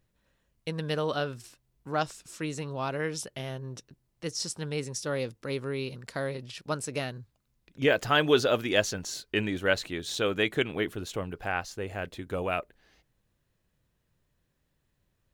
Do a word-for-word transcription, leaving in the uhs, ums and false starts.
in the middle of rough, freezing waters. And it's just an amazing story of bravery and courage once again. Yeah, time was of the essence in these rescues, so they couldn't wait for the storm to pass. They had to go out